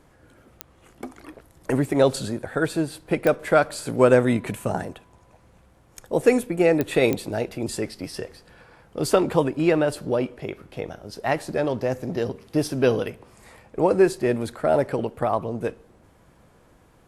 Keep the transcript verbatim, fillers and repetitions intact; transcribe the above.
Everything else was either hearses, pickup trucks, or whatever you could find. Well, things began to change in nineteen sixty-six. Well, something called the E M S White Paper came out. It was accidental death and disability. And what this did was chronicle a problem that